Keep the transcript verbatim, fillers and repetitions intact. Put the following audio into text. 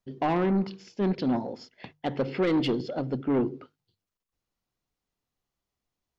armed sentinels at the fringes of the group.